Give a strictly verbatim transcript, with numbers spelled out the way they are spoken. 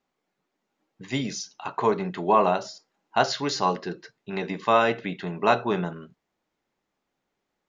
This, according to Wallace, has resulted in a divide between black women.